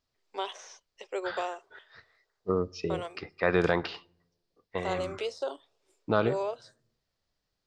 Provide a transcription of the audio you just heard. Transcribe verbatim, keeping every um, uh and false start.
más despreocupada. Mm, sí, bueno, que, quédate tranqui. Dale, Eh, empiezo. dale. Vos.